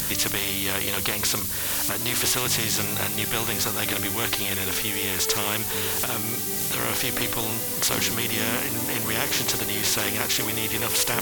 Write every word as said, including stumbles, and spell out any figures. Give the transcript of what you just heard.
to be uh, you know getting some uh, new facilities and, and new buildings that they're going to be working in in a few years' time. Um, there are a few people on social media in, in reaction to the news saying actually we need enough staff